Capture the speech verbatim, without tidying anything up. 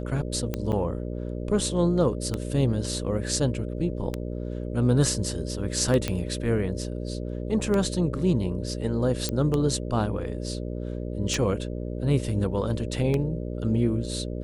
scraps of lore, personal notes of famous or eccentric people, reminiscences of exciting experiences, interesting gleanings in life's numberless byways. In short, anything that will entertain, amuse,